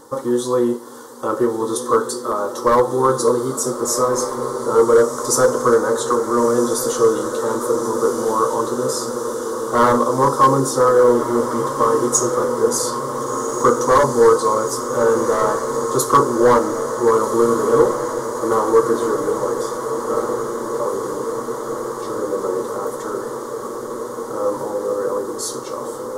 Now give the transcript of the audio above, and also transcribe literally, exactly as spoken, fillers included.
Usually uh, people will just put uh, twelve boards on a heatsink this size, uh, but I've decided to put an extra row in just to show that you can fit a little bit more onto this. Um, a more common scenario would be to buy a heatsink like this, put twelve boards on it, and uh, just put one royal blue in the middle, and that will work as your midlight. Uh, probably during the night after um, all the other L E Ds switch off.